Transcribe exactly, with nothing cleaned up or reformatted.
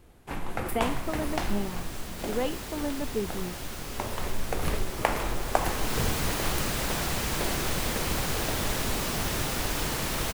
Thankful in the chaos, grateful in the busy.